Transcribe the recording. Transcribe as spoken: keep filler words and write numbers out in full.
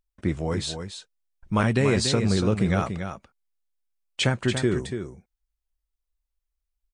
Happy voice. My day is suddenly looking up. Chapter two.